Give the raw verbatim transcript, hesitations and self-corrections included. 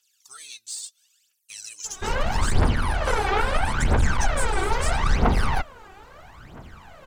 grades, and then it was twenty.